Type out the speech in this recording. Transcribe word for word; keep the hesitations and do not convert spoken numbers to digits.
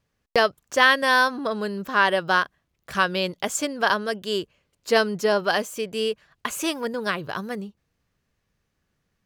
ꯆꯞ ꯆꯥꯅ ꯃꯃꯨꯟ ꯐꯥꯔꯕ ꯈꯥꯃꯦꯟ ꯑꯁꯤꯟꯕ ꯑꯃꯒꯤ ꯆꯝꯖꯕ ꯑꯁꯤꯗꯤ ꯑꯁꯦꯡꯕ ꯅꯨꯡꯉꯥꯏꯕ ꯑꯃꯅꯤ꯫